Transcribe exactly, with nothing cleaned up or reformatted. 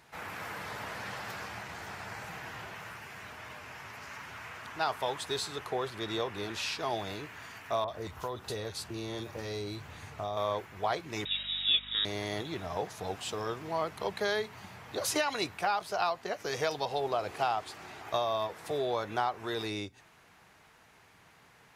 Now, folks, this is, of course, video again showing uh, a protest in a uh, white neighborhood. And, you know, folks are like, okay, you see how many cops are out there? That's a hell of a whole lot of cops uh, for not really